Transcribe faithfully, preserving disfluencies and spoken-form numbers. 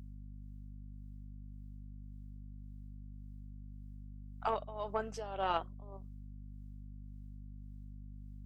어어 뭔지 알아. 어.